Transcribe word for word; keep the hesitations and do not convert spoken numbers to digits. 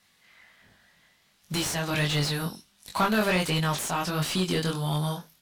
Disse allora Gesù: quando avrete innalzato il figlio dell'uomo,